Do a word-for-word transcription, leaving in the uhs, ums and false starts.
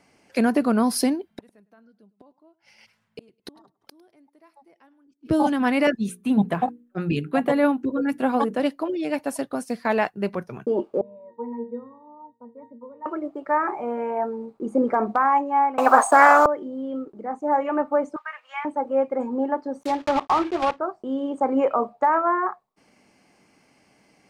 que no te conocen, presentándote un poco, eh, tú, tú entraste al municipio de una manera distinta también. Cuéntale un poco a nuestros auditores cómo llegaste a ser concejala de Puerto Montt. Sí, eh, bueno, yo partí hace poco en la política, eh, hice mi campaña el año pasado y gracias a Dios me fue súper bien, saqué tres mil ochocientos once votos y salí octava